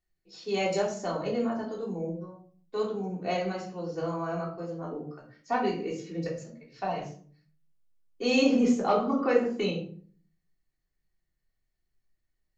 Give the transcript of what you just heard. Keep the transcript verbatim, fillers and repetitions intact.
Que é de ação. Ele mata todo mundo, todo mundo é uma explosão, é uma coisa maluca. Sabe esse filme de ação que ele faz? Isso, alguma coisa assim.